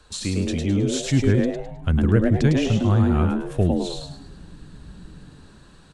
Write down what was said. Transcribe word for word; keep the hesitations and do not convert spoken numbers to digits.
seem to you stupid, and the reputation I have false.